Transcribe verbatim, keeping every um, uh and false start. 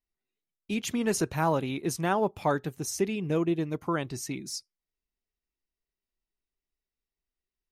Each municipality is now a part of the city noted in the parentheses.